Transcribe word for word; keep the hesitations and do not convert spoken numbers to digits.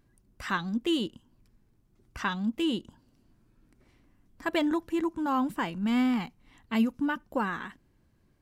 ถังตี้ถังตี้ถ้าเป็นลูกพี่ลูกน้องฝ่ายแม่อายุมากกว่า